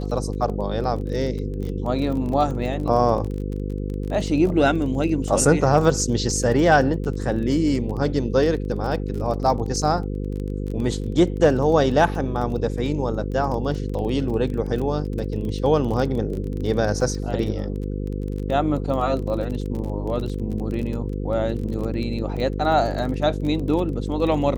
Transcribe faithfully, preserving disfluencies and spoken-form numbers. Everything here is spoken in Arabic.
راس الحربة يلعب ايه يعني مهاجم وهم يعني اه ماشي يجيب له يا عم مهاجم صريح. اصل انت هافرتس مش السريع اللي انت تخليه مهاجم دايركت معاك اللي هو تلعبه تسعة، ومش جدا اللي هو يلاحم مع مدافعين ولا بتاع، هو ماشي طويل ورجله حلوة لكن مش هو المهاجم اللي يبقى اساسي في الفريق. أيوة. يعني يا عم كم عيل طالعين اسمه واد اسمه مورينيو وواحد اسمه نيوريني وحاجات انا انا مش عارف مين دول، بس هم طلعوا مرة